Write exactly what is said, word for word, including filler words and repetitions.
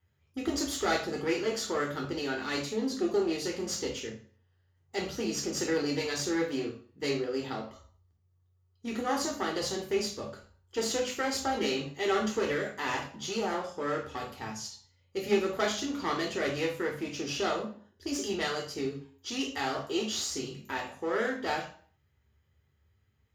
You can subscribe to the Great Lakes Horror Company on iTunes, Google Music, and Stitcher. And please consider leaving us a review. They really help. You can also find us on Facebook. Just search for us by name, and on Twitter at G L Horror Podcast. If you have a question, comment, or idea for a future show, please email it to G L H C at horror.